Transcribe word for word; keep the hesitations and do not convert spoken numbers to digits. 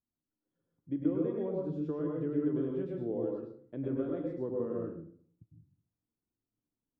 The building was destroyed during the religious wars and the relics were burned.